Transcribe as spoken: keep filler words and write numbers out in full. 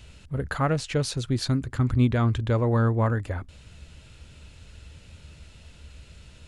But it caught us just as we sent the company down to Delaware Water Gap.